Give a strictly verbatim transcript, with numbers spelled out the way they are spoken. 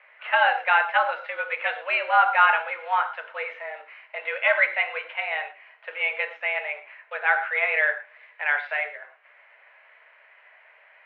Because God tells us to, but because we love God and we want to please Him and do everything we can to be in good standing with our Creator and our Savior.